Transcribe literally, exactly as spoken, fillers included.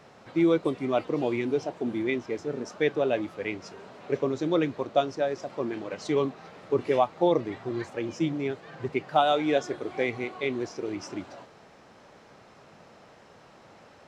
De continuar promoviendo esa convivencia, ese respeto a la diferencia. Reconocemos la importancia de esa conmemoración porque va acorde con nuestra insignia de que cada vida se protege en nuestro distrito.